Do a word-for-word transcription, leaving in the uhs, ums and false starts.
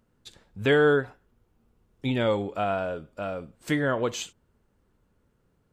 they're, you know, uh, uh, figuring out which